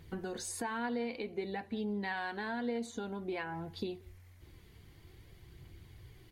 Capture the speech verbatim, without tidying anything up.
Il dorsale e della pinna anale sono bianchi.